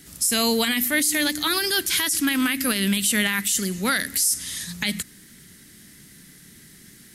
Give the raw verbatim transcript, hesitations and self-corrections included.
So when I first heard, like, oh, I'm going to go test my microwave and make sure it actually works, I